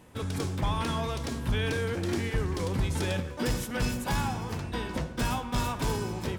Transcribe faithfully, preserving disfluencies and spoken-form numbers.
Looked upon all the Confederate heroes. He said, Richmond town is now my home. He